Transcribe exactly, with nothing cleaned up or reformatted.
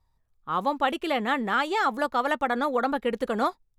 அவன் படிக்கலேன்னா நான் ஏன் அவ்ளோ கவலைப்படணும், உடம்ப கெடுத்துக்கணும்?